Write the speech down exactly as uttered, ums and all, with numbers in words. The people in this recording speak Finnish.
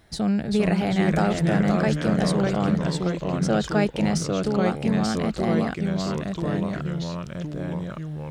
sun virheinen ja taustainen, kaikki mitä sulla on. Sä voit kaikkineen tulla Jumalan eteen ja Jumalan eteen.